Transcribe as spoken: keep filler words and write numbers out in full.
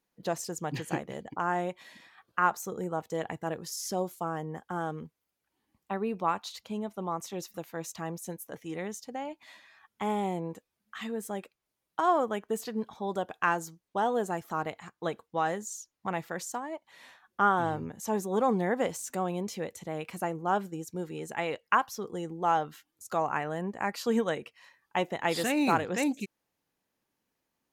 just as much as I did. I absolutely loved it. I thought it was so fun. Um, I rewatched King of the Monsters for the first time since the theaters today, and I was like, oh, like this didn't hold up as well as I thought it like was when I first saw it. Um, mm-hmm. So I was a little nervous going into it today because I love these movies. I absolutely love Skull Island. Actually, like I th- I just Same. thought it was. Thank you.